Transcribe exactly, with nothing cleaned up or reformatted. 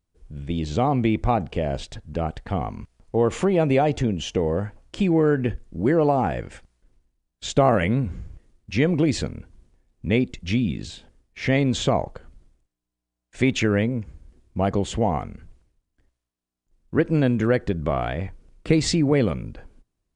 the zombie podcast dot com, or free on the iTunes Store, keyword We're Alive. Starring Jim Gleason, Nate Gies, Shane Salk. Featuring Michael Swan. Written and directed by Casey Wayland.